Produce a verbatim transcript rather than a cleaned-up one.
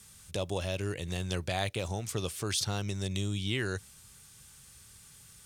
doubleheader, and then they're back at home for the first time in the new year.